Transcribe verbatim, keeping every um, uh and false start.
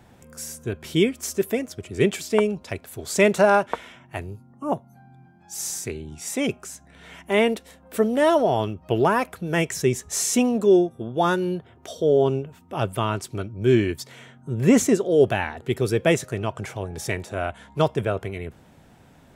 The Pierce defense, which is interesting, take the full center, and, oh, c six. And from now on, black makes these single one-pawn advancement moves. This is all bad, because they're basically not controlling the center, not developing any